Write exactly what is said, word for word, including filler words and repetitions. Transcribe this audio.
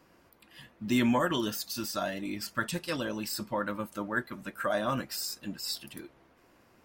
The Immortalist Society is particularly supportive of the work of the Cryonics Institute.